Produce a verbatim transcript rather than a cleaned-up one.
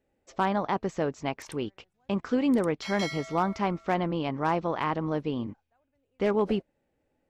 final episodes next week, including the return of his longtime frenemy and rival Adam Levine. There will be